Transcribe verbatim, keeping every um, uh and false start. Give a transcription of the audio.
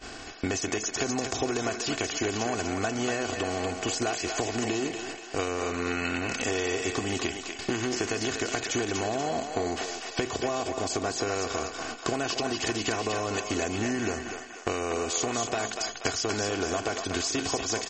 Mais c'est extrêmement problématique actuellement la manière dont tout cela est formulé euh, et, et communiqué. Mm-hmm. C'est-à-dire qu'actuellement, on fait croire aux consommateurs qu'en achetant des crédits carbone, il annule euh, son impact personnel, l'impact de ses propres activités.